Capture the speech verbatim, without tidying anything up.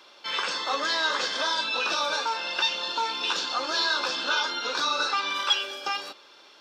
Around the clock, we're gonna. Around the clock, we're gonna.